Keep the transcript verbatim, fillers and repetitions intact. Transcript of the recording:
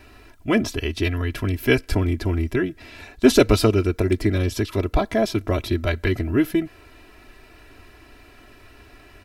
Wednesday, January twenty-fifth, twenty twenty-three. This episode of the thirty-two ninety-six Weather Podcast is brought to you by Bacon Roofing.